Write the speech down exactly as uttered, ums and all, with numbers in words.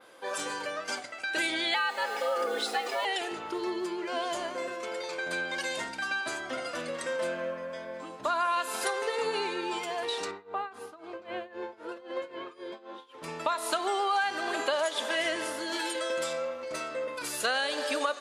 Trilhada luz sem ventura, passam dias, passam meses, passa o ano muitas vezes sem que uma